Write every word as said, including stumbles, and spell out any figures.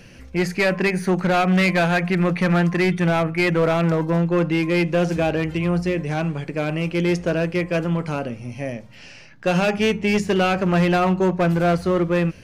इसके अतिरिक्त सुखराम ने कहा कि मुख्यमंत्री चुनाव के दौरान लोगों को दी गई दस गारंटियों से ध्यान भटकाने के लिए इस तरह के कदम उठा रहे हैं। कहा कि तीस लाख महिलाओं को पंद्रह सौ रुपए